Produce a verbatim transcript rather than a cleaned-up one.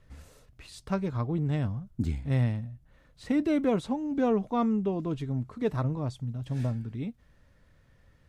비슷하게 가고 있네요. 예. 예. 세대별, 성별 호감도도 지금 크게 다른 것 같습니다. 정당들이.